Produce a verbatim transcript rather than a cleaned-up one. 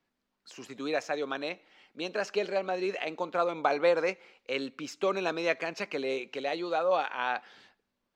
sustituir a Sadio Mané, mientras que el Real Madrid ha encontrado en Valverde el pistón en la media cancha que le, que le ha ayudado a, a